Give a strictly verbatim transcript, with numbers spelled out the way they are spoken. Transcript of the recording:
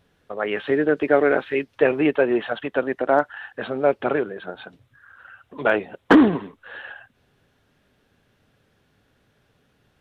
Bai, zeirenetik aurrera zei terdietari, zazpi terdietara, esan da terrible izan zen. Bai.